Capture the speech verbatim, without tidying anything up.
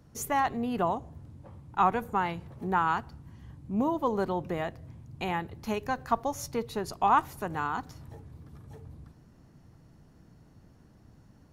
that needle out of my knot, move a little bit, and take a couple stitches off the knot.